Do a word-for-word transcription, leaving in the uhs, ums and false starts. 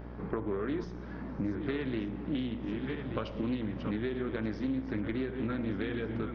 prokurorisë, niveli i bashkëpunimit, niveli i organizimit të ngrihet në nivele të